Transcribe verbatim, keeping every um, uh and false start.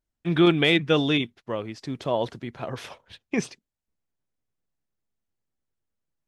Sengun made the leap, bro. He's too tall to be power forward. He's too